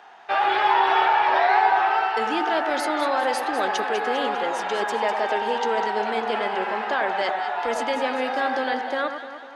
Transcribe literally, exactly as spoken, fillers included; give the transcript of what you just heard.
dhjetra persona u arrestuan që prej të njëjtës, gjë e cila ka tërhequr edhe vëmendjen e ndërkombëtarëve. Presidenti amerikan Donald Trump